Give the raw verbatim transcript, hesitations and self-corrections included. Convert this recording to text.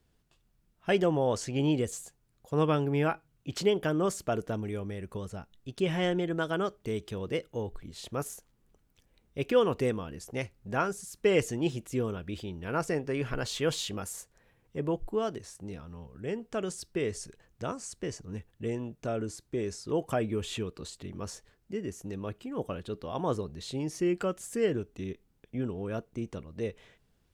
はいどうも、杉兄です。この番組はいちねんかんのスパルタ無料メール講座生き早めるマガの提供でお送りします。え今日のテーマはですね、ダンススペースに必要な備品ななせんという話をします。え僕はですね、あのレンタルスペース、ダンススペースのね、レンタルスペースを開業しようとしています。でですね、まあ昨日からちょっと Amazon で新生活セールっていうのをやっていたので、